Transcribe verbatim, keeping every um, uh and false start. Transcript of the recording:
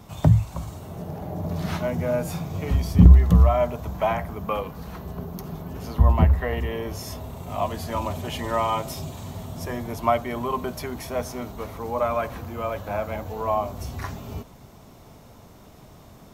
Alright guys, here you see we've arrived at the back of the boat. This is where my crate is, obviously all my fishing rods. Say this might be a little bit too excessive, but for what I like to do, I like to have ample rods.